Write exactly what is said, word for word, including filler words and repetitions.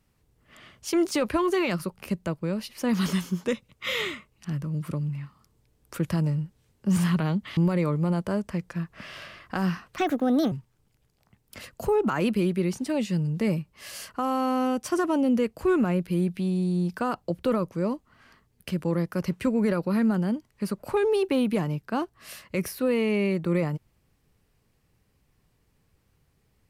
심지어 평생을 약속했다고요? 십사 일 만났는데. 아, 너무 부럽네요. 불타는 사랑. 연말이 얼마나 따뜻할까. 아, 팔구구오님. 콜 마이 베이비를 신청해 주셨는데 아, 찾아봤는데 콜 마이 베이비가 없더라고요. 이렇게 뭐랄까 대표곡이라고 할 만한. 그래서 콜미 베이비 아닐까? 엑소의 노래 아닐까?